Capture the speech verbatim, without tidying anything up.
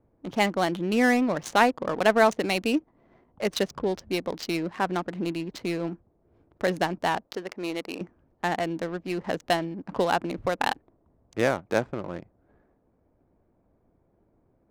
mechanical engineering or psych or whatever else it may be. It's just cool to be able to have an opportunity to present that to the community, uh, and the review has been a cool avenue for that. Yeah, definitely.